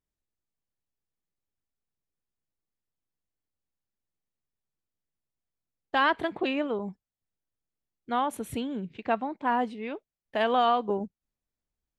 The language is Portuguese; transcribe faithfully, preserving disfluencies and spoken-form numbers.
Tá tranquilo. Nossa, sim, fica à vontade, viu? Até logo.